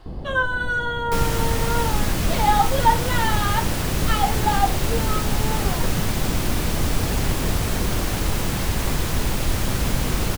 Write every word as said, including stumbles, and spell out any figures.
เดี๋ยวเพื่อนรัก I love you